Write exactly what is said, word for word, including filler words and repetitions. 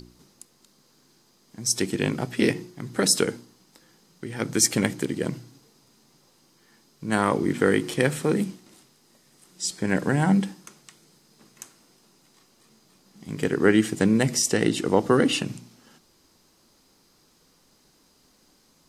and stick it in up here, and presto, we have this connected again. Now we very carefully spin it round and get it ready for the next stage of operation.